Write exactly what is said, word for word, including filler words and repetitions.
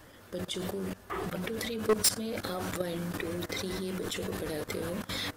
बच्चों को one two three books में आप वन टू थ्री ये बच्चों को पढ़ाते हो,